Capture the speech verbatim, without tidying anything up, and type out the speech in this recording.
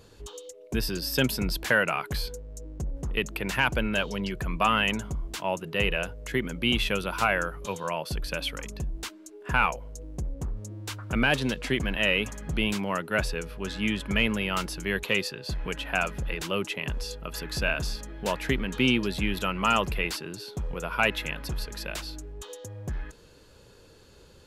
This is Simpson's paradox. It can happen that when you combine all the data, treatment B shows a higher overall success rate. How? Imagine that treatment A, being more aggressive, was used mainly on severe cases, which have a low chance of success, while treatment B was used on mild cases with a high chance of success.